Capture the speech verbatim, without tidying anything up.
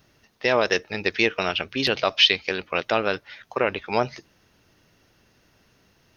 Teavad, et nende piirkonnas on piisavalt lapsi, kellel pole talvel korralikku mantlit